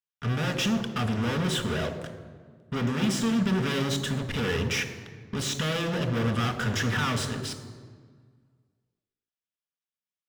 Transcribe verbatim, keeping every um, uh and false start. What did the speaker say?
a merchant of enormous wealth, who had recently been raised to the peerage, was staying at one of our country houses.